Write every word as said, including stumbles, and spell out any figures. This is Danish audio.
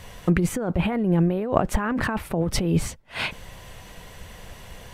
Kompliceret behandling af mave- og tarmkræft foretages.